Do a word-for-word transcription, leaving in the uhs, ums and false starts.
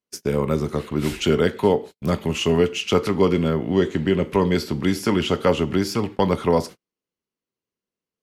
evo, ne znam kako bi drugčije rekao, nakon što već četiri godine uvijek je bio na prvom mjestu Brisel i šta kaže Brisel, pa onda Hrvatska.